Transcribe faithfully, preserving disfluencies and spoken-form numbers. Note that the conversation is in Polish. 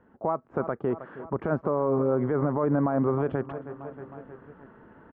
wkładce takiej, bo często Gwiezdne Wojny mają zazwyczaj